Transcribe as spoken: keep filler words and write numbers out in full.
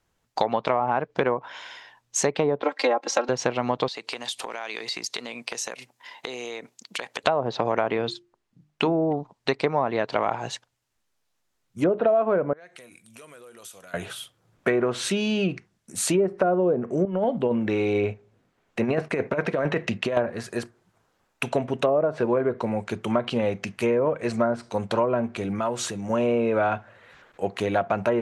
cómo trabajar, pero sé que hay otros que a pesar de ser remotos sí tienes tu horario y sí tienen que ser eh, respetados esos horarios. ¿Tú de qué modalidad trabajas? Yo trabajo de la manera que yo me doy los horarios, pero sí, sí he estado en uno donde tenías que prácticamente tiquear. Es, es, tu computadora se vuelve como que tu máquina de tiqueo, es más, controlan que el mouse se mueva o que la pantalla